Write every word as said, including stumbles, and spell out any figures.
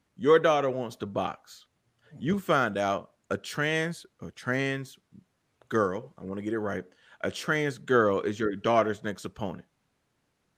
Your daughter wants to box. You find out a trans or trans girl, I want to get it right, a trans girl is your daughter's next opponent.